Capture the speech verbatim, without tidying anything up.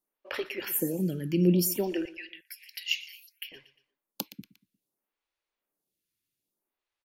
précurseur dans la démolition de lieux de culte judaïques.